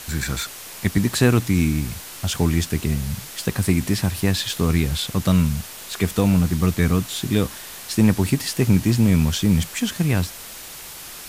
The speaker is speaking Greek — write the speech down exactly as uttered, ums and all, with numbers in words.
σας. Επειδή ξέρω ότι ασχολείστε και είστε καθηγητής αρχαίας ιστορίας, όταν σκεφτόμουν την πρώτη ερώτηση, λέω, στην εποχή της τεχνητής νοημοσύνης ποιος χρειάζεται?